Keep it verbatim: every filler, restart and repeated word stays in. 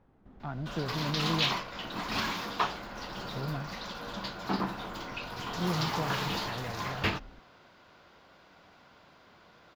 อ่านหนังสือที่มันไม่รู้เรื่องรู้ไหมนี่มันกว่า